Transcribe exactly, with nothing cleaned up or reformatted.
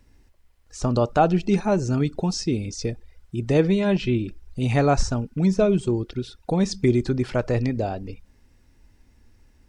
São dotados de razão e consciência e devem agir em relação uns aos outros com espírito de fraternidade.